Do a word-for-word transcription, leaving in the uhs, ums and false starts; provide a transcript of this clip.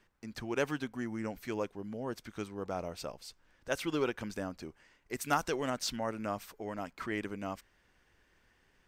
And to whatever degree we don't feel like we're more, it's because we're about ourselves. That's really what it comes down to. It's not that we're not smart enough or we're not creative enough.